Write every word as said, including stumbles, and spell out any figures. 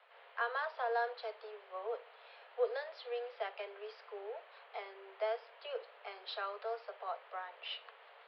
Amasalam Chetty Road, Woodlands Ring Secondary School, and Destitute and Shelter Support Branch.